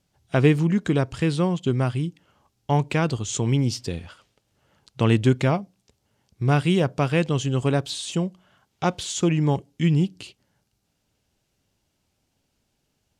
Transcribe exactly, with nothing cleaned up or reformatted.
avait voulu que la présence de Marie encadre son ministère. Dans les deux cas, Marie apparaît dans une relation absolument unique